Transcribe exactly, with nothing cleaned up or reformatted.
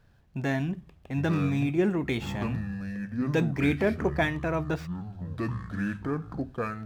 Then, in the medial rotation, the greater trochanter of the the greater trochanter